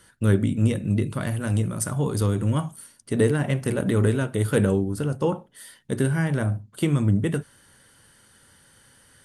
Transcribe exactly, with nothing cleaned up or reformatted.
người bị nghiện điện thoại hay là nghiện mạng xã hội rồi đúng không? Thì đấy là em thấy là điều đấy là cái khởi đầu rất là tốt. Cái thứ hai là khi mà mình biết được